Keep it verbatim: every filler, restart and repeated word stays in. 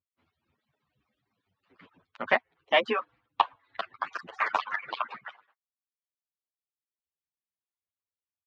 Okay, thank you.